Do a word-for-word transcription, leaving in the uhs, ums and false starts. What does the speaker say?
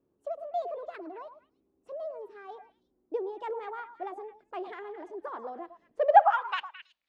ชีวิตฉันดีขึ้นทุกอย่างเลยฉันมีเงินใช้เดี๋ยวนี้แกรู้ไหมว่าเวลาฉันไปห้างแล้วฉันจอดรถอะฉันไม่ต้องเอาบัตร